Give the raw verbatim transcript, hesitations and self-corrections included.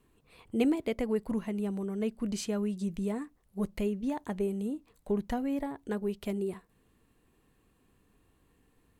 Nĩ mendete gwĩkuruhania mũno na ikundi cia ũigithia, gũteithia athĩni, kũruta wĩra na gwĩkenia.